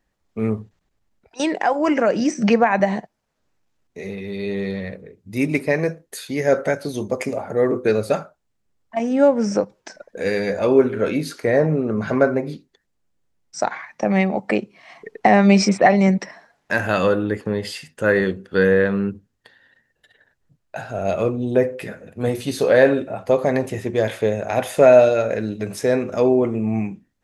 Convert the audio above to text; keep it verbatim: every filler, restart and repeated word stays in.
مم. مين اول رئيس جه بعدها؟ إيه دي اللي كانت فيها بتاعت الضباط الأحرار وكده صح؟ ايوه بالظبط. إيه أول رئيس كان محمد نجيب. صح تمام اوكي. آه ماشي اسألني انت. هقول لك ماشي طيب. آم، هقول لك ما هي في سؤال أتوقع إن أنت هتبقي عارفاه. عارفة الإنسان أول